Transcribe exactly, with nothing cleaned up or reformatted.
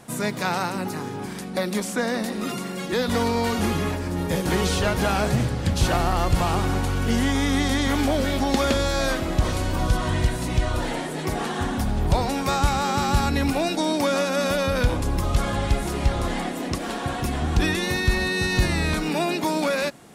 And you say, Eloi, El Shaddai, Shama, Mungu we. Omba ni Mungu we. Mungu we.